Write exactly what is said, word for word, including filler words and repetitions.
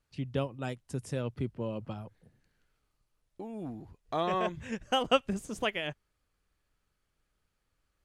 you don't like to tell people about? Ooh, um, I love this. It's like a